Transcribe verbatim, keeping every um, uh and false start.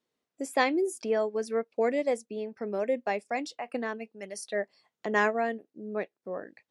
The Siemens deal was reported as being promoted by French Economic Minister Arnaud Montebourg.